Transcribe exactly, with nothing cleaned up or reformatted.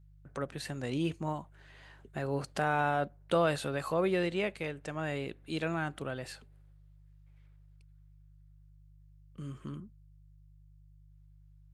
el propio senderismo, me gusta todo eso. De hobby yo diría que el tema de ir a la naturaleza. Ujú.